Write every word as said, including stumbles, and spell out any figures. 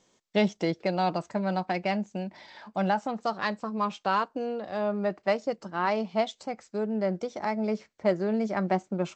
Richtig, genau, das können wir noch ergänzen. Und lass uns doch einfach mal starten, äh, mit welche drei Hashtags würden denn dich eigentlich persönlich am besten beschreiben?